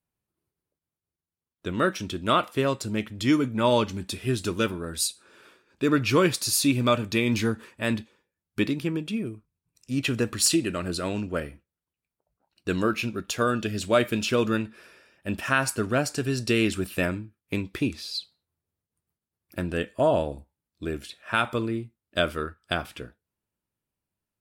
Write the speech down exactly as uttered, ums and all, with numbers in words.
The merchant did not fail to make due acknowledgment to his deliverers. They rejoiced to see him out of danger, and, bidding him adieu, each of them proceeded on his own way. The merchant returned to his wife and children, and passed the rest of his days with them in peace. And they all lived happily ever after.